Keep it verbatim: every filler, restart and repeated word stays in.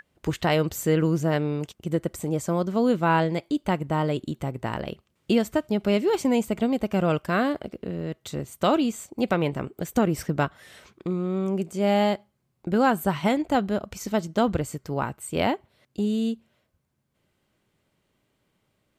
puszczają psy luzem, kiedy te psy nie są odwoływalne i tak dalej, i tak dalej. I ostatnio pojawiła się na Instagramie taka rolka, yy, czy stories, nie pamiętam, stories chyba, yy, gdzie była zachęta, by opisywać dobre sytuacje i